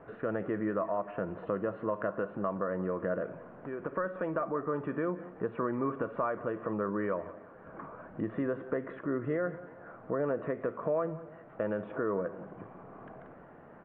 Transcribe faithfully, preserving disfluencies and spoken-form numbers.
It's going to give you the options, so just look at this number and you'll get it. The first thing that we're going to do is to remove the side plate from the reel. You see this big screw here? We're going to take the coin and then screw it.